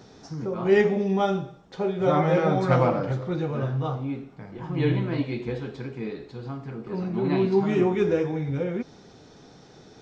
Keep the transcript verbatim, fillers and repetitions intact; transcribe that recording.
외국만 처리라고 내공을 백 퍼센트 재발한다. 네. 이게 네. 한번 열리면 이게 계속 저렇게 저 상태로 계속 용량이 차는. 요게 요게 내공인가요?